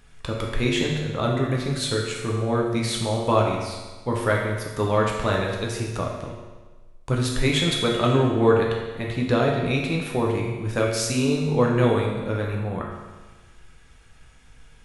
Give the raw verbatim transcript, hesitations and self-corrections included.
to help a patient an unremitting search for more of these small bodies, or fragments of the large planet as he thought them. But his patience went unrewarded, and he died in eighteen forty without seeing or knowing of any more.